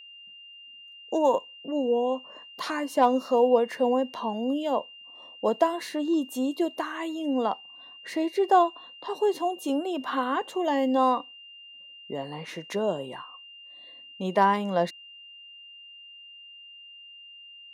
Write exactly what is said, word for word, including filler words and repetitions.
我我他想和我成为朋友，我当时一急就答应了，谁知道他会从井里爬出来呢？原来是这样，你答应了